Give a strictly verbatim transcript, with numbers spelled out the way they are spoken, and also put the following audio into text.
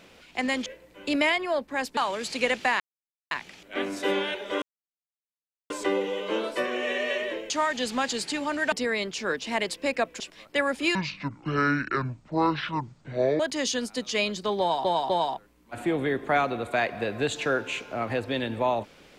And then Emmanuel pressed dollars to get it back. Charge as much as two hundred dollars. Presbyterian Church had its pickup. They refused to pay and pressured politicians to change the law. I feel very proud of the fact that this church uh, has been involved.